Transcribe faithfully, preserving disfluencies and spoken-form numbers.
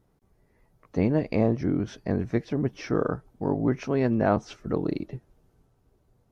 Dana Andrews and Victor Mature were originally announced for the lead.